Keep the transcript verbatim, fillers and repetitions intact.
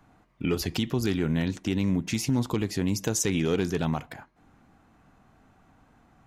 Los equipos de Lionel tienen muchísimos coleccionistas seguidores de la marca.